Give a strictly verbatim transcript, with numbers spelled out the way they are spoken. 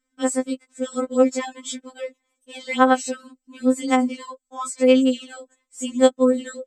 Pacific floorball ചാമ്പ്യൻഷിപ്പുകൾ എല്ലാ വർഷവും ന്യൂസിലാൻഡിലോ ഓസ്ട്രേലിയയിലോ സിംഗപ്പൂരിലോ